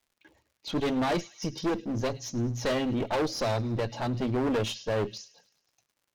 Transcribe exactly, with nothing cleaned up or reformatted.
Zu den meistzitierten Sätzen zählen die Aussagen der Tante Jolesch selbst.